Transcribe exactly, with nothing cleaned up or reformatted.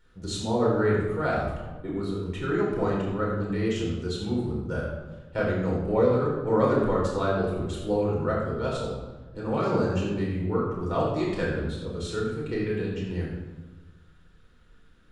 The smaller grade of craft, it was a material point and recommendation of this movement that, having no boiler or other parts liable to explode and wreck the vessel, an oil engine may be worked without the attendance of a certificated engineer.